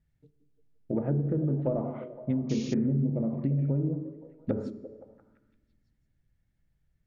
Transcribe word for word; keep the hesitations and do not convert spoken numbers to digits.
وبحب فيلم الفرح، يمكن فيلمين متناقضين شويه بس.